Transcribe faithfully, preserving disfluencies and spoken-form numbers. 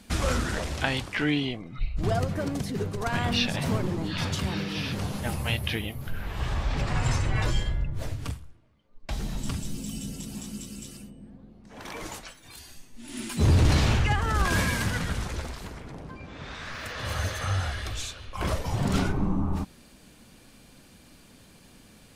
I dream ไม่ใช่ยังไม่ dream